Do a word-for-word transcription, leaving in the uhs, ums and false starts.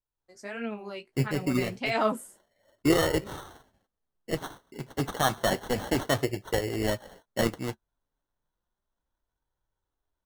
So I don't know, like, kind of what it entails. Yeah, it's, it's, it's, it's contact. Yeah, like,